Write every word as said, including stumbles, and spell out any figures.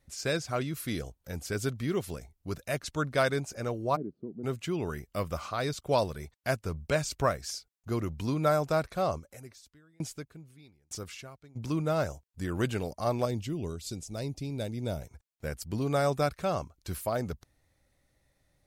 says how you feel and says it beautifully with expert guidance and a wide assortment of jewelry of the highest quality at the best price. Go to Blue Nile dot com and experience the convenience of shopping Blue Nile, the original online jeweler since nineteen ninety-nine. That's Blue Nile dot com to find the